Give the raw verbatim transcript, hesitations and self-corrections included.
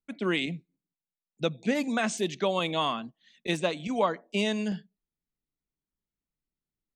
three, the big message going on is that you are in